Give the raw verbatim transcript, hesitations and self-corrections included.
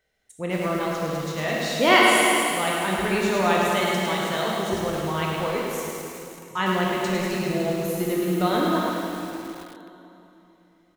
when everyone else went to church. Yes! Like, I'm pretty sure I've said to myself, this is one of my quotes, I'm like a toasty warm cinnamon bun.